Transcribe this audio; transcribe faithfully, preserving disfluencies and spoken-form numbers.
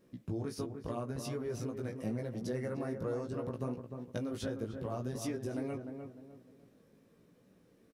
tourism പ്രാദേശിക വികസനത്തിന് എങ്ങനെ വിജയകരമായി പ്രയോജനപ്പെടുത്താം എന്ന വിഷയത്തിൽ പ്രാദേശിക ജനങ്ങൾ